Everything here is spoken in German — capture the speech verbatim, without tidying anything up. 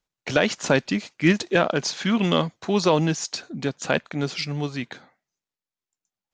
Gleichzeitig gilt er als führender Posaunist der zeitgenössischen Musik.